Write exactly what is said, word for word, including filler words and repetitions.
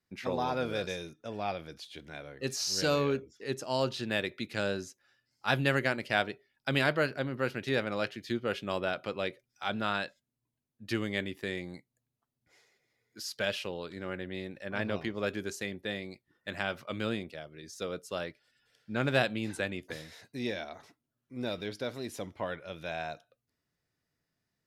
control. A lot of it is a lot of it's genetic. It's really so is. It's all genetic because I've never gotten a cavity. I mean, I brush I mean brush my teeth, I have an electric toothbrush and all that, but like I'm not doing anything special, you know what I mean? And uh-huh. I know people that do the same thing and have a million cavities. So it's like none of that means anything. Yeah. No, there's definitely some part of that